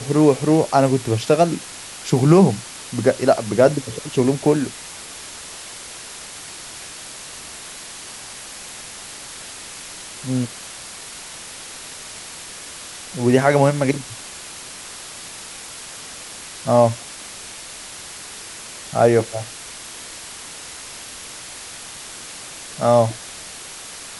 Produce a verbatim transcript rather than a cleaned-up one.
روح روح، انا كنت بشتغل شغلهم بجد، لا بجد بشتغل شغلهم كله. مم. ودي حاجة مهمة جدا. اه. ايوه فاهم. اه.